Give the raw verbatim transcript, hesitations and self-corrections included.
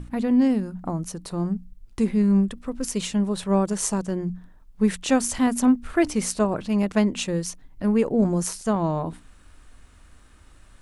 "I don't know," answered Tom, to whom the proposition was rather sudden. "We've just had some pretty startling adventures, and we're almost starved."